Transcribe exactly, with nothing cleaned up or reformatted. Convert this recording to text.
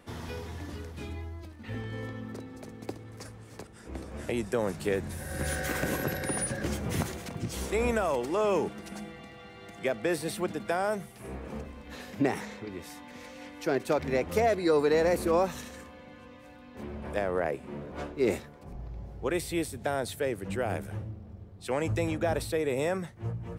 How you doing, kid? Dino, Lou. You got business with the Don? Nah, we just trying to talk to that cabbie over there, that's all. That right? Yeah. Well, this here's the Don's favorite driver. So anything you gotta say to him,